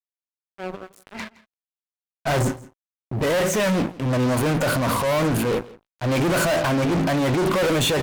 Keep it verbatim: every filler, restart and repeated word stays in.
אז בעצם, אם אני מבין אותך נכון, ואני אגיד לך, אני אגיד, אני אגיד קודם לשקט,